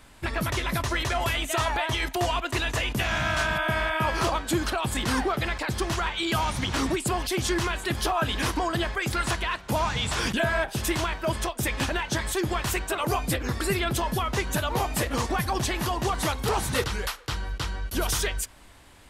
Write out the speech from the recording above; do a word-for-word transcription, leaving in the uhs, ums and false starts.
Like a like a free bill ace, I bet you thought I was gonna say no. I'm too classy, we're gonna catch till ratty ask me. We smoke cheese, you man sniff Charlie. Mole on your face looks like it at parties. Yeah, see my flow's toxic, and that tracksuit weren't sick till I rocked it. Brazilian top weren't big till I mocked it. White gold chain gold watch man thrust it. You're shit.